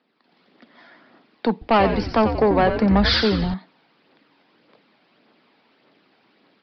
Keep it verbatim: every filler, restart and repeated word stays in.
Тупая, бестолковая ты машина.